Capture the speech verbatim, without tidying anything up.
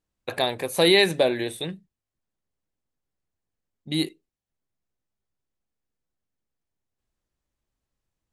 Kanka sayı ezberliyorsun. Bir